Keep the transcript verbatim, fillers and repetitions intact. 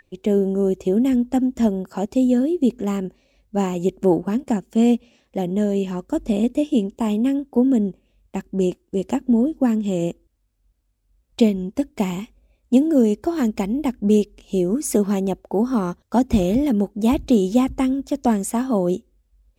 trừ người thiểu năng tâm thần khỏi thế giới việc làm và dịch vụ quán cà phê là nơi họ có thể thể hiện tài năng của mình, đặc biệt về các mối quan hệ. Trên tất cả, những người có hoàn cảnh đặc biệt hiểu sự hòa nhập của họ có thể là một giá trị gia tăng cho toàn xã hội.